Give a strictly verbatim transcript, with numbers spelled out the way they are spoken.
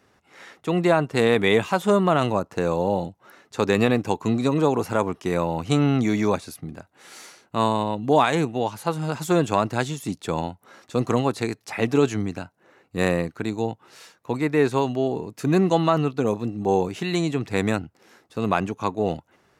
쫑디한테 매일 하소연만 한 것 같아요. 저 내년엔 더 긍정적으로 살아볼게요. 힝 유유 하셨습니다. 어, 뭐 아예 뭐 하소연 저한테 하실 수 있죠. 전 그런 거 되게 잘 들어줍니다. 예, 그리고 거기에 대해서 뭐 듣는 것만으로도 여러분 뭐 힐링이 좀 되면 저는 만족하고